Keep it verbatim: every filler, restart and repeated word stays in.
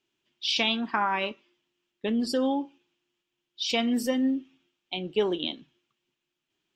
Shanghai, Guangzhou, Shenzhen, and Guilin.